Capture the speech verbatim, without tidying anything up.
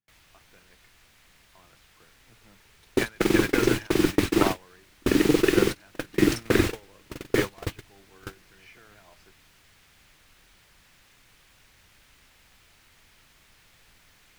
authentic, honest print. Mm-hmm. And, it, and it doesn't have to be flowery. It doesn't have to be full of theological words or anything sure. else. It,